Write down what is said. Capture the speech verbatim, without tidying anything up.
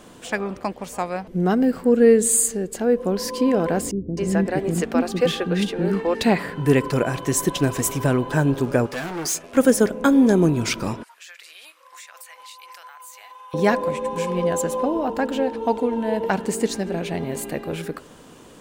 przegląd konkursowy. Mamy chóry z całej Polski oraz i z zagranicy. Po raz pierwszy gościmy chór Czech. Dyrektor artystyczna festiwalu Cantu Gaudeamus, profesor Anna Moniuszko. Jury musi ocenić intonację, jakość brzmienia zespołu, a także ogólne artystyczne wrażenie z tegoż wykonania.